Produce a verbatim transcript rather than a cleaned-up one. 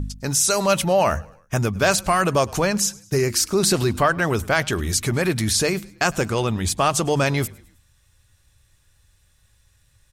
and so much more. And the best part about Quince, they exclusively partner with factories committed to safe, ethical, and responsible manufacturing.